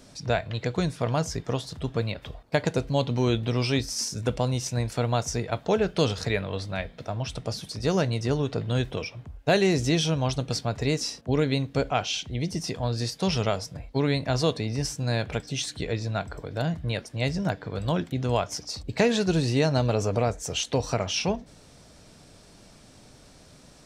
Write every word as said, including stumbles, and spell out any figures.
Да, никакой информации просто тупо нету. Как этот мод будет дружить с дополнительной информацией о поле, тоже хрен его знает, потому что, по сути дела, они делают одно и то же. Далее здесь же можно посмотреть уровень pH. И видите, он здесь тоже разный. Уровень азота единственное практически одинаковый, да? Нет, не одинаковый, ноль и двадцать. И как же, друзья, нам разобраться, что хорошо,